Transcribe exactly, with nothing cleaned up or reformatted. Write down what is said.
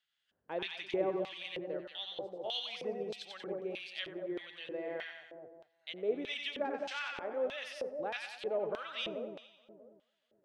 I think Yale will be in it. They're almost always in these tournament games every year when they're there. And maybe they do got a shot. I know this. Last, you know, Hurley